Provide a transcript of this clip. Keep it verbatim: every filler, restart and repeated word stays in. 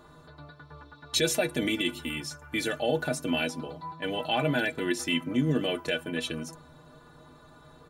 Just like the media keys, these are all customizable and will automatically receive new remote definitions